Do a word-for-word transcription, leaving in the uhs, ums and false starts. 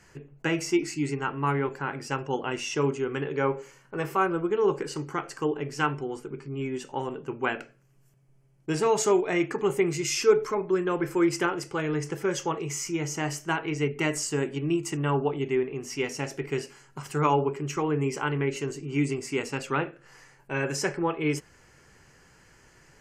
basics using that Mario Kart example I showed you a minute ago. And then finally, we're going to look at some practical examples that we can use on the web. There's also a couple of things you should probably know before you start this playlist. The first one is C S S. That is a dead cert. You need to know what you're doing in C S S because, after all, we're controlling these animations using C S S, right? Uh, the second one is